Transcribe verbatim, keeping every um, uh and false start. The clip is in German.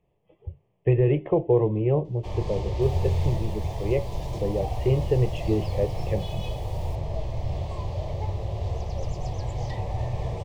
Federico Borromeo musste bei der Durchsetzung dieses Projekts über Jahrzehnte mit Schwierigkeiten kämpfen.